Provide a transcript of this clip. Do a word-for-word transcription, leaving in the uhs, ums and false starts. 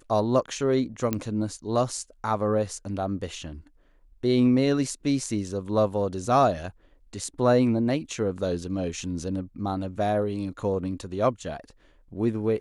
are luxury, drunkenness, lust, avarice, and ambition, being merely species of love or desire, displaying the nature of those emotions in a manner varying according to the object with which